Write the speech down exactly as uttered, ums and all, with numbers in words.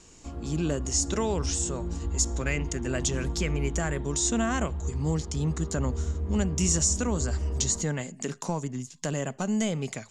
Il destrorso esponente della gerarchia militare Bolsonaro, a cui molti imputano una disastrosa gestione del Covid di tutta l'era pandemica,